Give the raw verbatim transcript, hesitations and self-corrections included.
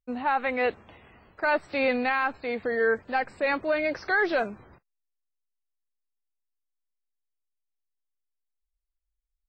and having it crusty and nasty for your next sampling excursion.